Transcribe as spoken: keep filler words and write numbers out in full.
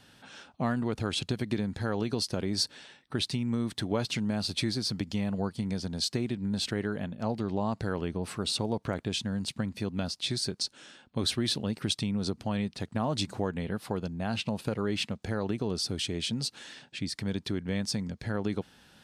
Armed with her certificate in paralegal studies, Christine moved to Western Massachusetts and began working as an estate administrator and elder law paralegal for a solo practitioner in Springfield, Massachusetts. Most recently, Christine was appointed technology coordinator for the National Federation of Paralegal Associations. She's committed to advancing the paralegal